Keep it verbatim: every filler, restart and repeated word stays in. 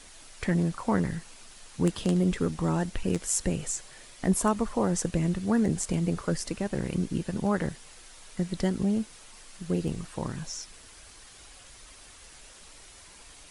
Turning a corner, we came into a broad paved space and saw before us a band of women standing close together in even order, evidently waiting for us.